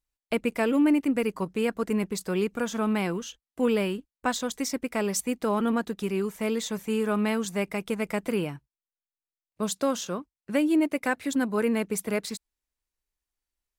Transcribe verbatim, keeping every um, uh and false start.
Επικαλούμενη την περικοπή από την επιστολή προς Ρωμαίους, που λέει «Πας ώστις επικαλεστεί το όνομα του Κυρίου θέλει σωθεί» οι Ρωμαίους δέκα και δεκατρία. Ωστόσο, δεν γίνεται κάποιος να μπορεί να επιστρέψει